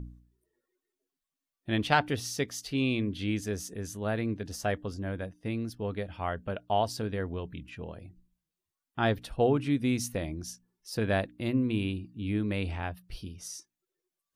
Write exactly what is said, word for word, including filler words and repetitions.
And in chapter sixteen, Jesus is letting the disciples know that things will get hard, but also there will be joy. I have told you these things so that in me you may have peace.